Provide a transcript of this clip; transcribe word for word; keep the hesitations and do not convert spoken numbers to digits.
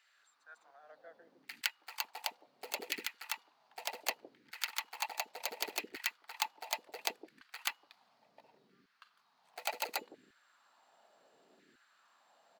Test on autococker.